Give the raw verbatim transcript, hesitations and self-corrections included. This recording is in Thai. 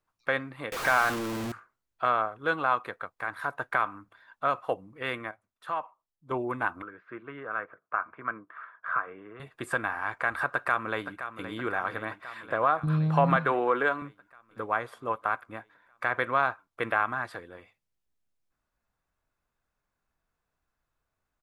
เป็นเหตุการณ์เอ่อเรื่องราวเกี่ยวกับการฆาตกรรมเออผมเองอ่ะชอบดูหนังหรือซีรีส์อะไรต่างๆที่มันไขปริศนาการฆาตกรรมอะไรอย่างนี้อยู่แล้วใช่ไหมแต่ว่าอืพอมาดูมเรื่อง The White Lotus เนี้ยกลายเป็นว่าเป็นดราม่าเฉยเลย